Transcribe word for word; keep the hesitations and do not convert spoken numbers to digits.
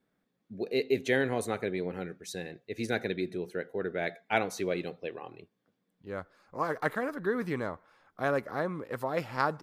if Jaren Hall's not going to be one hundred percent, if he's not going to be a dual threat quarterback, I don't see why you don't play Romney. Yeah. Well, I, I kind of agree with you now. I like, I'm, if I had,